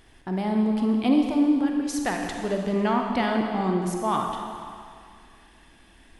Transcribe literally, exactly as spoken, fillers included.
A man looking anything but respect would have been knocked down on the spot.